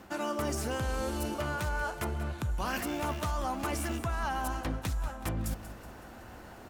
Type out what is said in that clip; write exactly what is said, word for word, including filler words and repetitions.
Қаралайсың ба, бағыңа баламайсың ба?